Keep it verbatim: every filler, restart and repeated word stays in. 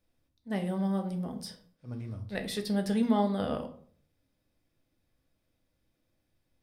Nee, helemaal niemand. Helemaal niemand? Nee, we zitten met drie man uh,